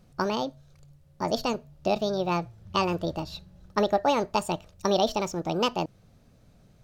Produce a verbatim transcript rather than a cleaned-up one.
amely az Isten törvényével ellentétes. Amikor olyan teszek, amire Isten azt mondta, hogy ne tedd,